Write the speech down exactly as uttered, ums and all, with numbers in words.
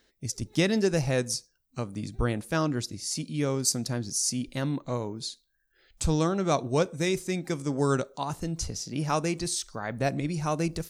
is to get into the heads of these brand founders, these C E Os, sometimes it's C M Os, to learn about what they think of the word authenticity, how they describe that, maybe how they define